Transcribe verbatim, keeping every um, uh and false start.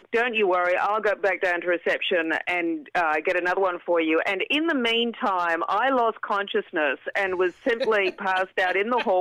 Don't you worry, I'll go back down to reception and uh, get another one for you. And in the meantime, I lost consciousness and was simply passed out in the hall.